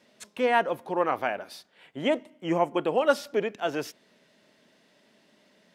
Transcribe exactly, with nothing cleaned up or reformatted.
scared of coronavirus. Yet you have got the Holy Spirit as a